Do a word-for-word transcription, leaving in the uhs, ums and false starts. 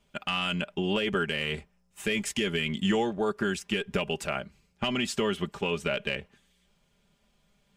on Labor Day, Thanksgiving, your workers get double time? How many stores would close that day?